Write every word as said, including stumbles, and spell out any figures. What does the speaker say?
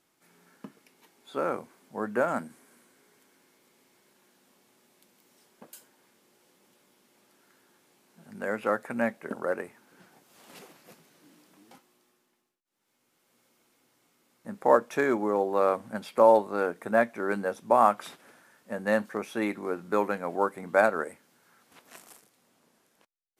So, we're done. And there's our connector ready. In part two, we'll uh, install the connector in this box and then proceed with building a working battery.